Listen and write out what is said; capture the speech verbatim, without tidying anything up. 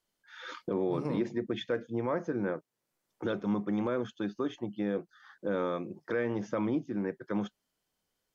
Вот. Угу. Если почитать внимательно, да, то мы понимаем, что источники э, крайне сомнительные, потому что